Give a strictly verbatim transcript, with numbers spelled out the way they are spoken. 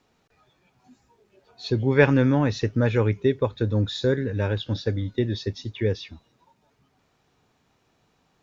Ce gouvernement et cette majorité portent donc seuls la responsabilité de cette situation.